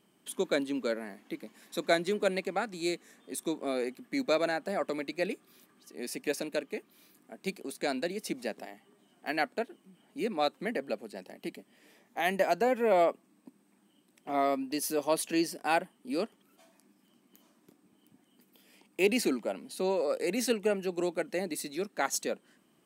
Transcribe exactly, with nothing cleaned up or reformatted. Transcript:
उसको कंज्यूम कर रहे हैं, ठीक है। सो कंज्यूम करने के बाद ये इसको एक प्यूपा बनाता है ऑटोमेटिकली सिक्रेशन करके, ठीक है, उसके अंदर ये छिप जाता है एंड आफ्टर ये माउथ में डेवलप हो जाता है, ठीक है। And other this horse trees are your एरिसुल्कर्म। सो एरिसुल्कर्म जो ग्रो करते हैं, दिस इज योर कास्टर।